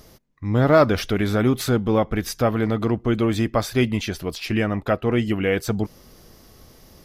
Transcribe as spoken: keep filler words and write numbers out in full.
Мы рады, что резолюция была представлена группой друзей посредничества, членом которой является Буркина.